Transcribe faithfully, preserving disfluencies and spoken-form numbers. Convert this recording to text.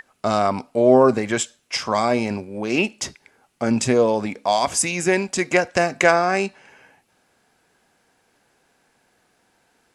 um, or they just try and wait until the off season to get that guy.